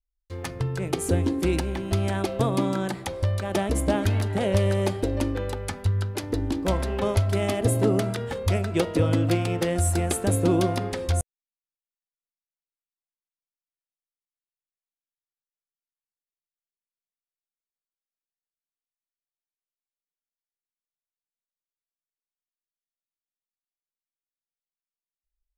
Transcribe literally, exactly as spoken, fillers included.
Pienso en ti, amor, cada instante. ¿Cómo quieres tú que yo te olvide si estás tú?